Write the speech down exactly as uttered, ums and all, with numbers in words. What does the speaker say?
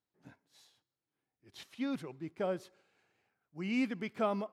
It's futile because we either become